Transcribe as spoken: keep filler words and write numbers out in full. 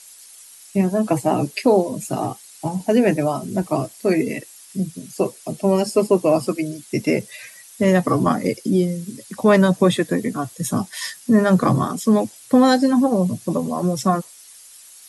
いや、なんかさ、今日さ、あ、初めては、なんかトイレ、うんそう、友達と外遊びに行ってて、で、なんかまあ、え家、公園の公衆トイレがあってさ、で、なんかまあ、その友達の方の子供はもうさん